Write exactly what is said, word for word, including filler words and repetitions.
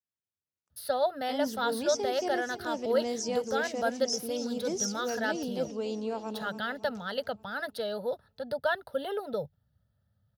सौ मील फ़ासिलो तइ करण खां पोइ दुकान बंदि ॾिसी मुंहिंजो दिमाग़ ख़राबु थी वियो, छाकाणि त मालिक पाण चयो हो त दुकान खुलियलु हूंदो।